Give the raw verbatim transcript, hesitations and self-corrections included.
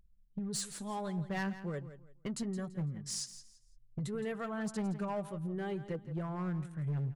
He was falling backward into nothingness, into an everlasting gulf of night that yawned for him.